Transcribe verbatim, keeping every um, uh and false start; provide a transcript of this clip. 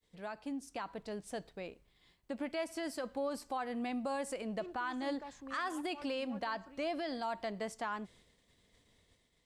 Rakhines capital Satwe. The protesters opposed foreign members in the panel as they claim that they will not understand